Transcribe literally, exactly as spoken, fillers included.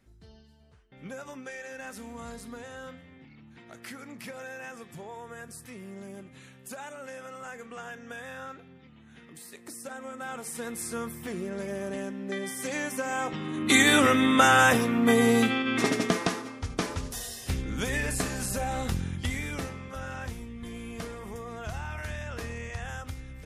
Never made it as a wise man, I couldn't cut it as a poor man stealing. Tired of living like a blind man, I'm sick aside without a sense of feeling. And this is how you remind me. This is how